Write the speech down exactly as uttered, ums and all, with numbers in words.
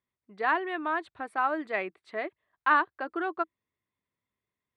जाल में माछ फँसाओल जाइत छै आ ककरो ककरो